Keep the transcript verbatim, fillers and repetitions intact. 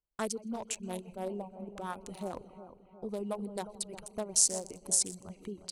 I did not remain very long on the brow of the hill, although long enough to make a thorough survey of the scene at my feet.